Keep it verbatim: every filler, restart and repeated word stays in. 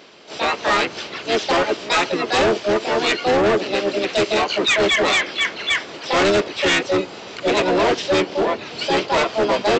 Stop right. Then start at the back of the boat, work our way forward, and then we're going to take off from first round. Starting at the transom, we have a large swing port, swing platform on both